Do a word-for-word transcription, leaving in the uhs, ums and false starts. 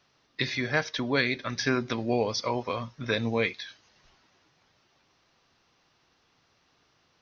If you have to wait until the war's over, then wait.